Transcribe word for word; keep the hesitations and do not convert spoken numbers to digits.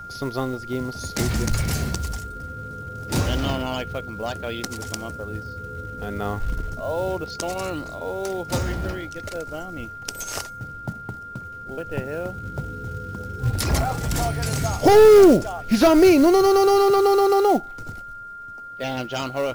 Customs on this game is stupid. I know, not like fucking Blackout, you can just come up at least. I know. Oh, the storm! Oh, hurry, hurry, get that bounty. What the hell? Oh! He's on me! No, no, no, no, no, no, no, no, no, no! Damn, John, hold on.